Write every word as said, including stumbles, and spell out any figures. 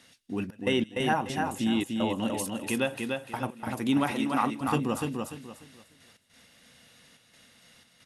والبدايل ليها علشان في في ناقص كده كده احنا محتاجين واحد يكون عنده خبره خبره